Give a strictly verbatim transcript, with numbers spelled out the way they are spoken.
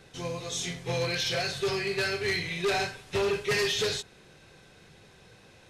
Si por ellas doy la vida, porque ellas